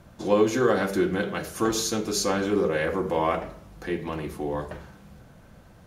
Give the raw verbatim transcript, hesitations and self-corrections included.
Disclosure, I have to admit, my first synthesizer that I ever bought, paid money for,